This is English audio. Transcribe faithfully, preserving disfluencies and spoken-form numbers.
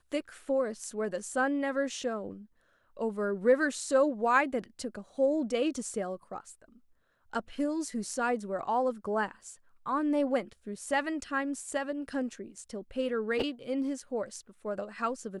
thick forests where the sun never shone, over a river so wide that it took a whole day to sail across them, up hills whose sides were all of glass. On they went through seven times seven countries, till Peter reined in his horse before the house of an